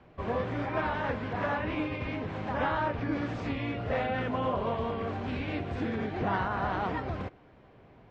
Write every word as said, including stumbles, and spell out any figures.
僕が光なくしてもいつか